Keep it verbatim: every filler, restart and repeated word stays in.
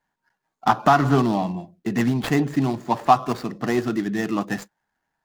Apparve un uomo, e De Vincenzi non fu affatto sorpreso di vederlo a testa